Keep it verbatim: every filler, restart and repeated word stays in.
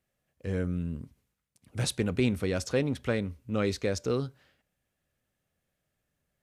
Øhm, hvad spænder ben for jeres træningsplan, når I skal afsted?